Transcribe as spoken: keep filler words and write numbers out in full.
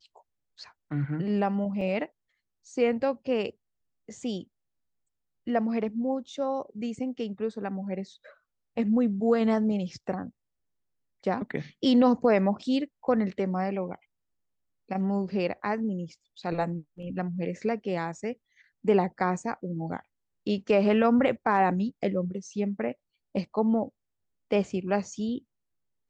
práctico. O sea, Ujú. la mujer, siento que sí, la mujer es mucho, dicen que incluso la mujer es, es muy buena administrando, ¿ya? Ok. Y nos podemos ir con el tema del hogar. La mujer administra, o sea, la, la mujer es la que hace de la casa un hogar. Y que es el hombre, para mí, el hombre siempre es como decirlo así